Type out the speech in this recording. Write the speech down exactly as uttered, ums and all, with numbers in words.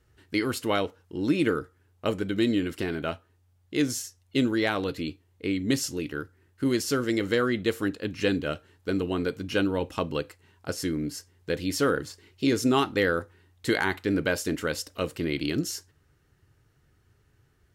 The erstwhile leader of the Dominion of Canada is, in reality, a misleader who is serving a very different agenda than the one that the general public assumes that he serves. He is not there to act in the best interest of Canadians.